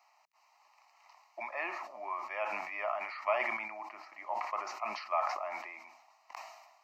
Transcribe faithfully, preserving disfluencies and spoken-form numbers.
Um elf Uhr werden wir eine Schweigeminute für die Opfer des Anschlags einlegen.